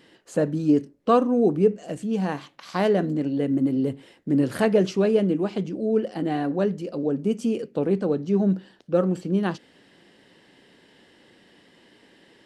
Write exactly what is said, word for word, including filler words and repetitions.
فبيضطروا وبيبقى فيها حالة من ال من ال من الخجل شوية، ان الواحد يقول انا والدي او والدتي اضطريت اوديهم دار مسنين عشان